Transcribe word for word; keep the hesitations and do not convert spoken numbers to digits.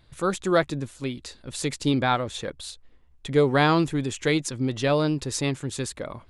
first directed the fleet of sixteen battleships to go round through the Straits of Magellan to San Francisco.